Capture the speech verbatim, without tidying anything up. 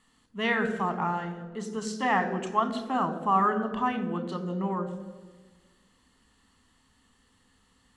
There, thought I, is the stag which once fell far in the pine woods of the north.